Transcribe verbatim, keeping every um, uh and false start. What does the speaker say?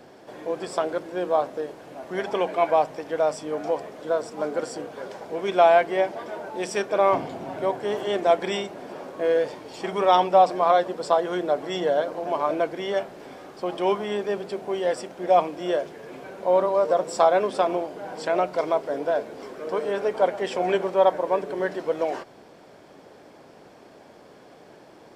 ਉਹਦੀ ਸੰਗਤ ਦੇ ਵਾਸਤੇ ਪੀੜਤ ਲੋਕਾਂ ਵਾਸਤੇ ਜਿਹੜਾ ਸੀ ਉਹ ਮੁਫਤ ਜਿਹੜਾ ਲੰਗਰ ਸੀ ਉਹ ਵੀ ਲਾਇਆ ਗਿਆ। ਇਸੇ ਤਰ੍ਹਾਂ ਕਿਉਂਕਿ ਇਹ ਨਗਰੀ ਸ਼੍ਰੀ ਗੁਰੂ ਰਾਮਦਾਸ ਮਹਾਰਾਜ ਦੀ ਵਸਾਈ ਹੋਈ ਨਗਰੀ ਹੈ, ਉਹ ਮਹਾਨ ਨਗਰੀ ਹੈ। ਸੋ ਜੋ ਵੀ ਇਹਦੇ ਵਿੱਚ ਕੋਈ ਐਸੀ ਪੀੜਾ ਹੁੰਦੀ ਹੈ ਔਰ ਉਹਦਾ ਦਰਦ ਸਾਰਿਆਂ ਨੂੰ ਸਾਨੂੰ ਸਹਿਣਾ ਕਰਨਾ ਪੈਂਦਾ ਹੈ। ਸੋ ਇਸ ਦੇ ਕਰਕੇ ਸ਼੍ਰੋਮਣੀ ਗੁਰਦੁਆਰਾ ਪ੍ਰਬੰਧਕ ਕਮੇਟੀ ਵੱਲੋਂ